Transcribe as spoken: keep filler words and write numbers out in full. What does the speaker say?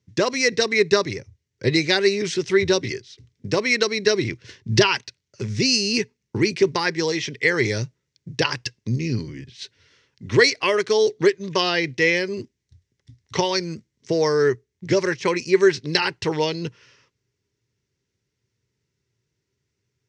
w w w, and you got to use the three W's, w w w dot the recombobulation area dot news. Great article written by Dan calling for Governor Tony Evers not to run